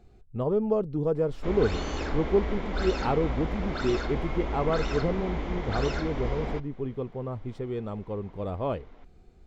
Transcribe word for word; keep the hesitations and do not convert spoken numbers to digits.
November দু হাজার ষোলোয় প্রকল্পটিকে আরও গতি দিতে এটিকে আবার প্রধানমন্ত্রী ভারতীয় জনৌষধি পরিকল্পনা হিসেবে নামকরণ করা হয়।